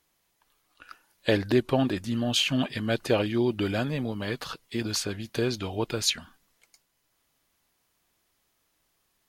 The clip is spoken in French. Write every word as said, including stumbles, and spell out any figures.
Elle dépend des dimensions et matériaux de l'anémomètre et de sa vitesse de rotation.